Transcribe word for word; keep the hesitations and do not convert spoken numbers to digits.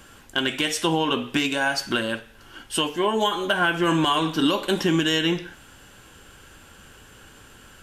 and it gets to hold a big ass blade. So if you're wanting to have your model to look intimidating,